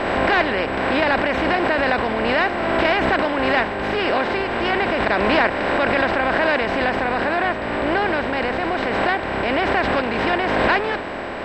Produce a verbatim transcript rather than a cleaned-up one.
alcalde y a la presidenta de la comunidad que esta comunidad sí o sí tiene que cambiar, porque los trabajadores y las trabajadoras no nos merecemos estar en estas condiciones año